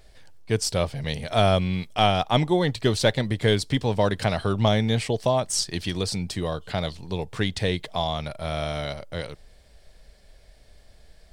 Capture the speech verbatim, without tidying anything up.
Good stuff, Emmy. Um, uh, I'm going to go second because people have already kind of heard my initial thoughts. If you listen to our kind of little pre-take on uh, uh,